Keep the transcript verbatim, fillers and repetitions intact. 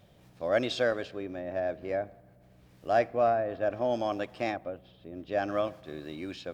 for any service we may have here. Likewise, at home on the campus in general, to the use of